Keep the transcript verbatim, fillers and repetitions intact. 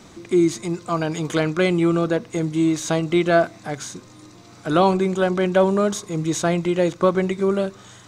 is in on an inclined plane, you know that mg sine theta acts along the inclined plane downwards, mg sine theta is perpendicular,